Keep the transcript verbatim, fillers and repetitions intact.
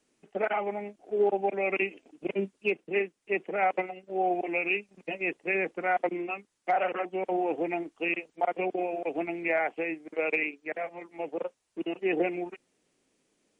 Etravening ovaleri, etres etravening ovaleri, etres etravening karagazo ovaının ki, mado ovaının yaşayıcıları, yağmur masa, yıhemur